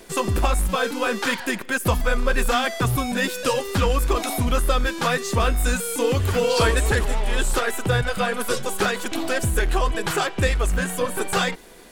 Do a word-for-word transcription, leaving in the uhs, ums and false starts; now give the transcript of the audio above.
Und passt, weil du ein Big Dick bist. Doch wenn man dir sagt, dass du nicht doof flows, konntest du das damit, mein Schwanz ist so groß. Meine Technik ist scheiße, deine Reime sind das gleiche. Du triffst der kaum den Takt, ey, was willst du uns denn zeigen?